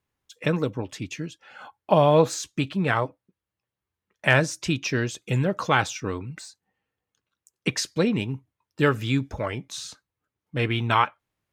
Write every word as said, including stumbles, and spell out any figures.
and liberal teachers, all speaking out as teachers in their classrooms, explaining their viewpoints, maybe not